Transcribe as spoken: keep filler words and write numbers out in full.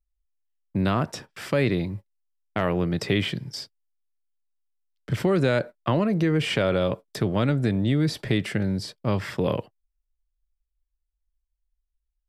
not fighting our limitations. Before that, I want to give a shout out to one of the newest patrons of Flow.